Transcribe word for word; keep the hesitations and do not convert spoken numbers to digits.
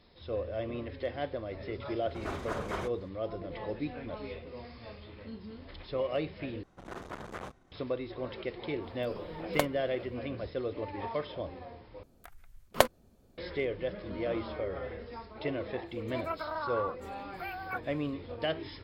So, I mean, if they had them, I'd say it'd be a lot easier for them to show them rather than to go beating us. Mm-hmm. So I feel somebody's going to get killed. Now, saying that, I didn't think myself was going to be the first one. Stare death in the eyes for ten or fifteen minutes. So, I mean, that's